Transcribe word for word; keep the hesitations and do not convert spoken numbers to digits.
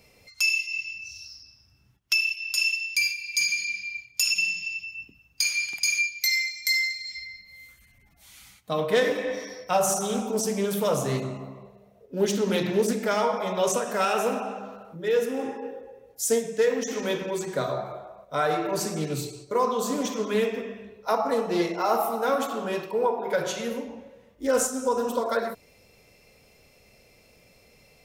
Tá ok? Assim conseguimos fazer um instrumento musical em nossa casa, mesmo sem ter um instrumento musical. Aí conseguimos produzir um instrumento, aprender a afinar o instrumento com o aplicativo e assim podemos tocar de